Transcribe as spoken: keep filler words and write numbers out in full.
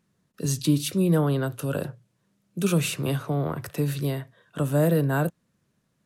z dziećmi na łonie natury. Dużo śmiechu, aktywnie, rowery, narty.